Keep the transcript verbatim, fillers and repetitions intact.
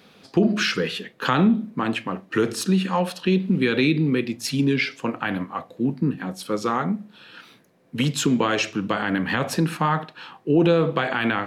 Pumpschwäche kann manchmal plötzlich auftreten. Wir reden medizinisch von einem akuten Herzversagen, wie zum Beispiel bei einem Herzinfarkt oder bei einer